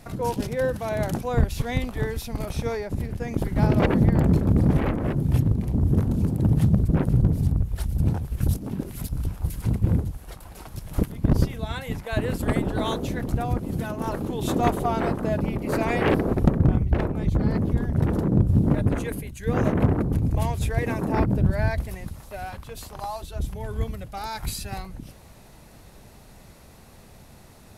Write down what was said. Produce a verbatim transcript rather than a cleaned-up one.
Over here by our Polaris Rangers, and we'll show you a few things we got over here. You can see Lonnie's got his Ranger all tricked out. He's got a lot of cool stuff on it that he designed. Um, he's got a nice rack here. We've got the Jiffy drill that mounts right on top of the rack, and it uh, just allows us more room in the box. Um,